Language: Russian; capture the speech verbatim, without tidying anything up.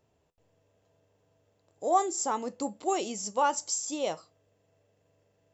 он самый тупой из вас всех